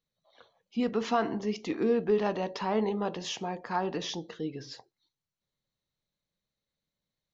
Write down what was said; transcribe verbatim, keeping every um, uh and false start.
Hier befanden sich die Ölbilder der Teilnehmer des Schmalkaldischen Krieges.